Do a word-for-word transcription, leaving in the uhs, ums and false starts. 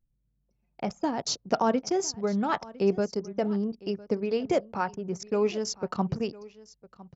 As such, the auditors were not able to determine if the related party disclosures were complete.